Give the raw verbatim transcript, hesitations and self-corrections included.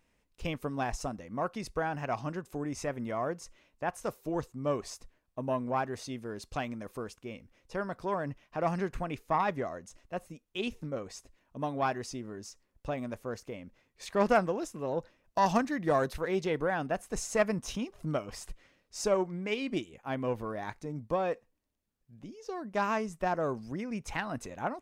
came from last Sunday. Marquise Brown had one hundred forty-seven yards. That's the fourth most among wide receivers playing in their first game. Terry McLaurin had one hundred twenty-five yards. That's the eighth most among wide receivers playing in the first game. Scroll down the list a little. one hundred yards for A J Brown. That's the seventeenth most. So maybe I'm overreacting, but these are guys that are really talented. I don't